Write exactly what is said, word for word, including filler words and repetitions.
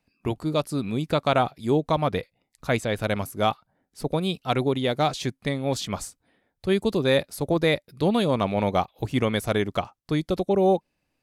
ろくがつむいかからようかまで開催されますが、そこにアルゴリアが出展をします。ということで、そこでどのようなものがお披露目されるかといったところを